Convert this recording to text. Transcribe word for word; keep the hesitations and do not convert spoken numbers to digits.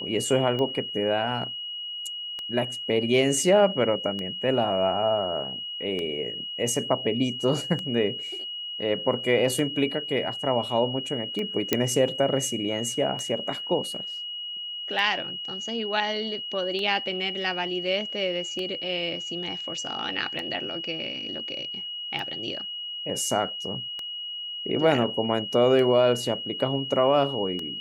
Y eso es algo que te da la experiencia, pero también te la da eh, ese papelito de, eh, porque eso implica que has trabajado mucho en equipo y tienes cierta resiliencia a ciertas cosas. Claro, entonces igual podría tener la validez de decir eh, si me he esforzado en aprender lo que, lo que he aprendido. Exacto. Y bueno, Claro. como en todo igual, si aplicas un trabajo y